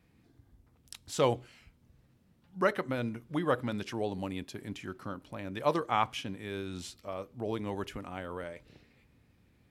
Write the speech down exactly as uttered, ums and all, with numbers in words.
So recommend we recommend that you roll the money into, into your current plan. The other option is uh, rolling over to an I R A.